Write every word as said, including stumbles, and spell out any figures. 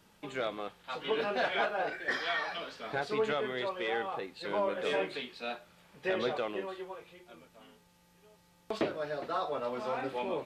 Drummer. Happy, yeah, Happy so Drummer is beer and pizza and McDonald's. Pizza. And McDonald's. You know what you want to keep? And McDonald's. Last time I held that one, I was on the floor.